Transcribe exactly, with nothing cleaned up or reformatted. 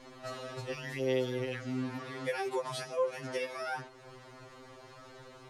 eh, gran conocedor del tema.